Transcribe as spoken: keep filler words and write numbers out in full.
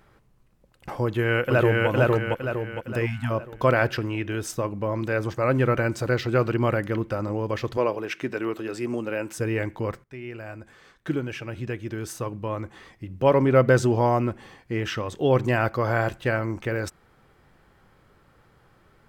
hogy lerobban, lerobban, lerobban, de így a karácsonyi időszakban, de ez most már annyira rendszeres, hogy Adri ma reggel utána olvasott valahol, és kiderült, hogy az immunrendszer ilyenkor télen, különösen a hideg időszakban így baromira bezuhan, és az ornyák a hártyán keresztül